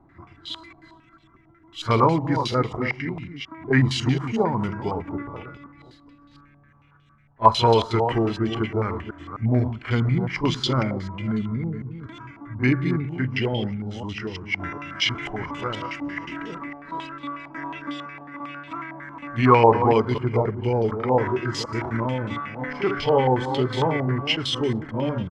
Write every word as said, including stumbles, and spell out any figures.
صلاح سرخوشی ای صوفیان باغ اساس توبه که در محکمی چو سنگ نمود، ببین که جان زجاجی چه تحفه‌اش بیار باده که در بارگاه استغنا چه پاسبان و چه سلطان